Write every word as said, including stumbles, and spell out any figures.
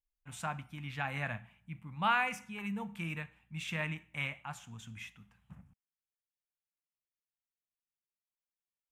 sabe que ele já era, e por mais que ele não queira, Michelle é a sua substituta.